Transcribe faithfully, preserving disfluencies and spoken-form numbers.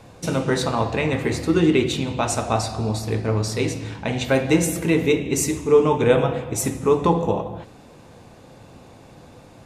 No personal trainer, fez tudo direitinho, passo a passo que eu mostrei para vocês. A gente vai descrever esse cronograma, esse protocolo.